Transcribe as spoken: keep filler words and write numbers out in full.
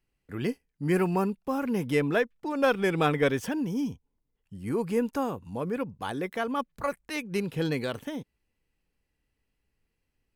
हरूले मेरो मनपर्ने गेमलाई पुनर्निर्माण गरेछन् नि। यो गेम त म मेरो बाल्यकालमा प्रत्येक दिन खेल्ने गर्थेँ।